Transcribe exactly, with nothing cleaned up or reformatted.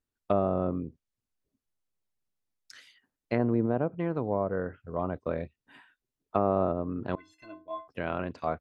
Um, and we met up near the water, ironically. Um, and we just kind of walked around and talked